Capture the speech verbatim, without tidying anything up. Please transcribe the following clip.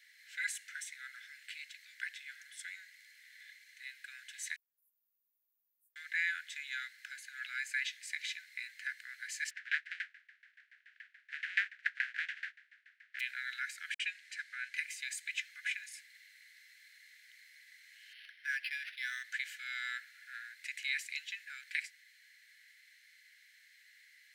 First pressing on the home key to go back to your home screen, then go to settings. Go down to your personalization section and tap on assistant. And on the last option, tap on text your speech options. Now choose your preferred uh, T T S engine or text.